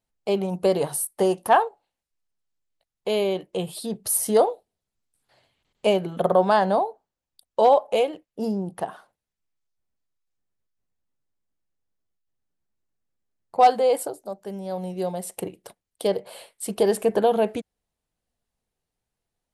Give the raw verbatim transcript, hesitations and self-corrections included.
el imperio azteca, el egipcio, el romano o el inca. ¿Cuál de esos no tenía un idioma escrito? ¿Quiere- si quieres que te lo repita.